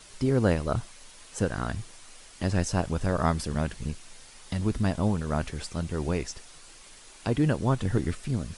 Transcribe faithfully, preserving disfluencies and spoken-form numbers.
"Dear Layla," said I, as I sat with her arms around me, and with my own around her slender waist, "I do not want to hurt your feelings,